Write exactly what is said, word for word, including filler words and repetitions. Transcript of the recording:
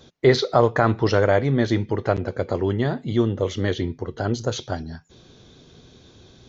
És el campus agrari més important de Catalunya i un dels més importants d'Espanya.